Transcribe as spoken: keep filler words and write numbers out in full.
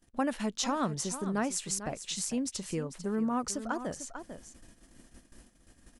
One of her charms is the nice respect she seems to feel for the remarks of others.